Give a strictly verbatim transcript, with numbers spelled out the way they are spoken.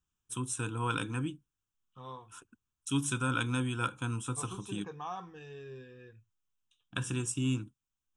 سوتس اللي هو الأجنبي. اه. سوتس ده الأجنبي، لا كان اه مسلسل سوتس اللي خطير. كان معاه م... آسر ياسين.